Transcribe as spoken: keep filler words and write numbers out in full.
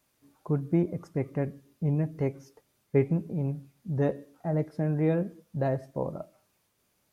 Could be expected in a text written in the Alexandrian diaspora.